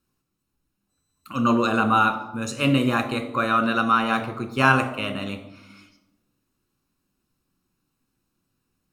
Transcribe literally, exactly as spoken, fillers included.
On ollut elämää myös ennen jääkiekkoa ja on elämää jääkiekon jälkeen, eli